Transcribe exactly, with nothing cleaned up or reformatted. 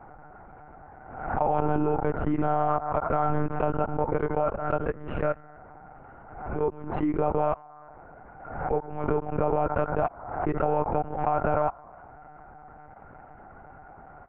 a wannan lokaci na tsakanin sallan magariba da sallan isha domin ci gaba ko kuma domin gabatar da ita wakan muhadara